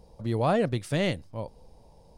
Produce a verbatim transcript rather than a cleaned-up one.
W A, a big fan. Well,